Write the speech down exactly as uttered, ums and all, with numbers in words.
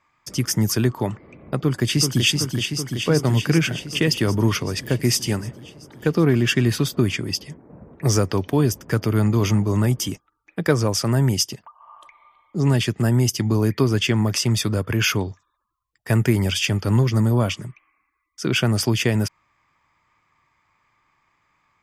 Стикс не целиком, а только частично, поэтому крыша частью обрушилась, как и стены, которые лишились устойчивости. Зато поезд, который он должен был найти, оказался на месте. Значит, на месте было и то, зачем Максим сюда пришел. Контейнер с чем-то нужным и важным. Совершенно случайно